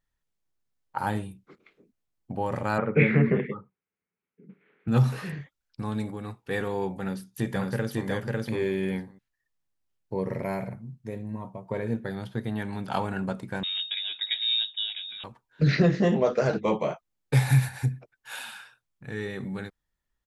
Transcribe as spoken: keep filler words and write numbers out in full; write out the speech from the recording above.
Ay, borrar del mapa. No, no ninguno. Pero bueno, si tengo Bueno, que si tengo que responder, responder. eh, borrar del mapa. ¿Cuál es el país más pequeño del mundo? Ah, bueno, el Vaticano. Matas al papá. Eh, bueno,